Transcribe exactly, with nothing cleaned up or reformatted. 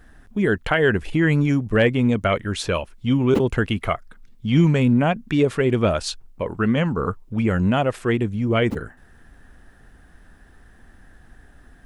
We are tired of hearing you bragging about yourself, you little turkey cock. You may not be afraid of us, but remember, we are not afraid of you either.